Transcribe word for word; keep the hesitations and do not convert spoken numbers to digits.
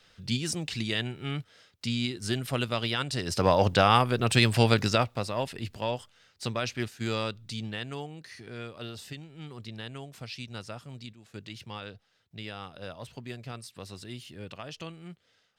diesen Klienten die sinnvolle Variante ist. Aber auch da wird natürlich im Vorfeld gesagt, pass auf, ich brauche zum Beispiel für die Nennung, äh, also das Finden und die Nennung verschiedener Sachen, die du für dich mal näher äh, ausprobieren kannst, was weiß ich, äh, drei Stunden.